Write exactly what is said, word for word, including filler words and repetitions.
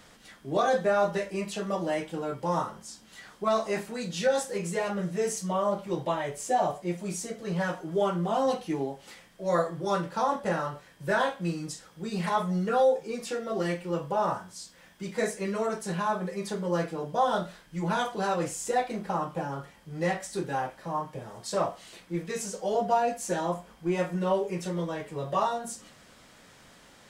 What about the intermolecular bonds? Well, if we just examine this molecule by itself, if we simply have one molecule or one compound, that means we have no intermolecular bonds. Because in order to have an intermolecular bond, you have to have a second compound next to that compound. So, if this is all by itself, we have no intermolecular bonds.